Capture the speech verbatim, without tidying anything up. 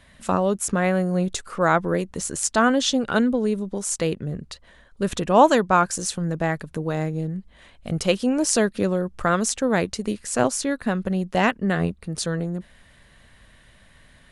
followed smilingly to corroborate this astonishing, unbelievable statement, lifted all their boxes from the back of the wagon, and taking the circular, promised to write to the Excelsior Company that night concerning the